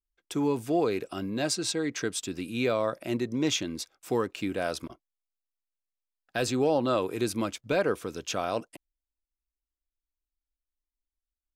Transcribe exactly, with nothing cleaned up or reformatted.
to avoid unnecessary trips to the E R and admissions for acute asthma. As you all know, it is much better for the child